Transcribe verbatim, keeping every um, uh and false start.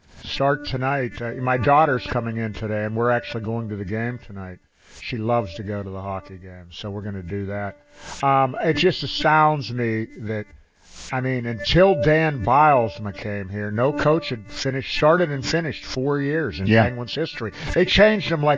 start tonight. Uh, my daughter's coming in today, and we're actually going to the game tonight. She loves to go to the hockey games, so we're going to do that. Um, it just astounds me that, I mean, until Dan Bilesma came here, no coach had finished, started and finished four years in yeah. Penguins history. They changed them like